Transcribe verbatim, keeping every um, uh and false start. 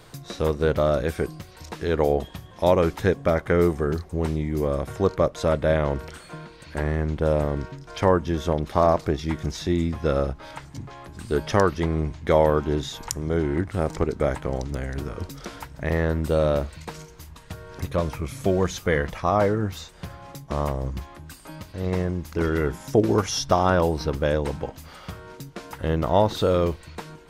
so that uh, if it it'll auto tip back over when you uh, flip upside down. And um, charges on top, as you can see, the the charging guard is removed. I put it back on there though. And uh, it comes with four spare tires, um, and there are four styles available. And also